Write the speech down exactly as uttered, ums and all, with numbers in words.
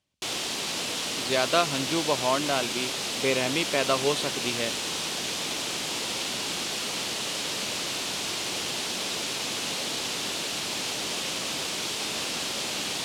ਜ਼ਿਆਦਾ ਹੰਝੂ ਵਹਾਉਣ ਨਾਲ ਵੀ ਬੇਰਹਿਮੀ ਪੈਦਾ ਹੋ ਸਕਦੀ ਹੈ।